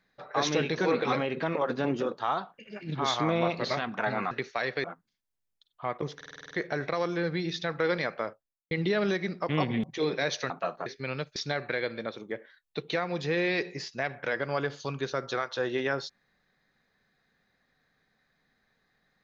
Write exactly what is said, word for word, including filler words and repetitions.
American American version जो था उसमें स्नैपड्रैगन थर्टी फाइव है। हाँ तो उसके अल्ट्रा वाले में भी स्नैपड्रैगन ही आता है इंडिया में, लेकिन अब अब जो एस ट्वेंटी था इसमें उन्होंने स्नैपड्रैगन देना शुरू किया। तो क्या मुझे स्नैपड्रैगन वाले फोन के साथ जाना चाहिए या